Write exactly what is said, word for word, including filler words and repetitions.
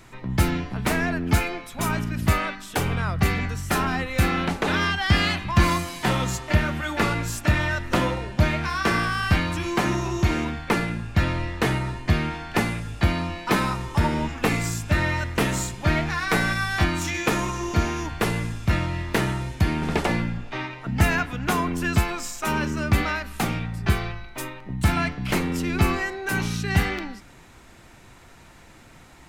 I've had a drink twice before checking out and decide you're not at home. Does everyone stare the way I do? I only stare this way at you. I never noticed the size of my feet till I kicked you in the shins.